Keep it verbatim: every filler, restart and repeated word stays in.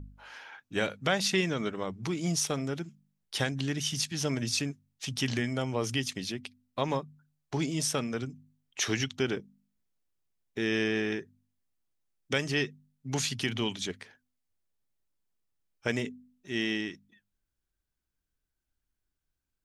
Ya ben şeye inanıyorum abi. Bu insanların kendileri hiçbir zaman için fikirlerinden vazgeçmeyecek. Ama bu insanların çocukları eee, bence bu fikirde olacak. Hani eee,